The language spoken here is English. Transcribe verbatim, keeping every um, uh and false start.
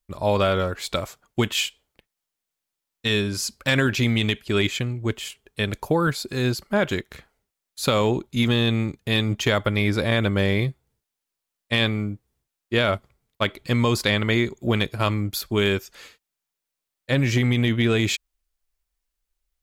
all that other stuff, which is energy manipulation, which in course is magic. So even in Japanese anime, and yeah, like in most anime, when it comes with energy manipulation,